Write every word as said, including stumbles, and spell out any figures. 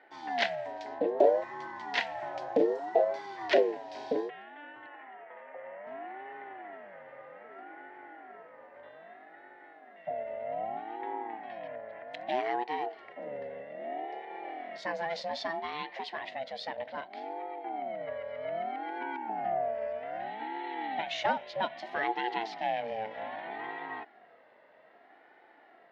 Yeah, how we doing? Sounds like this is a Sunday and Chris might stay till seven o'clock. Been shocked not to find D J Scary.